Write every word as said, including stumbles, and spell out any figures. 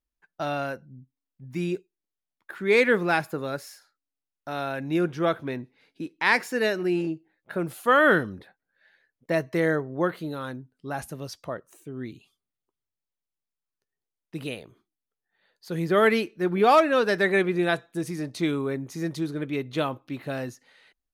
Uh, the creator of Last of Us, uh, Neil Druckmann, he accidentally confirmed that they're working on Last of Us Part Three, the game. So he's already, we already know that they're going to be doing that the season two, and season two is going to be a jump because